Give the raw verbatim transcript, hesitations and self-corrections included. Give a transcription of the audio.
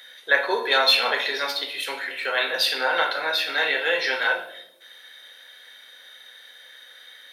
La coopération avec les institutions culturelles nationales, internationales et régionales